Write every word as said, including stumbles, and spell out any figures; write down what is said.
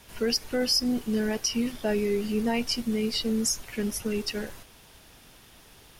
First-person narrative by a United Nations translator.